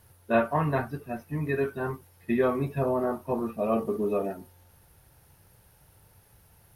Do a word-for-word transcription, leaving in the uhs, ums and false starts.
در آن لحظه تصمیم گرفتم که یا میتوانم پا به فرار بگذارم